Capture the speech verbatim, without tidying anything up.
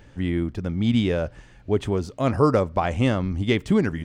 interview to the media, which was unheard of by him. He gave two interviews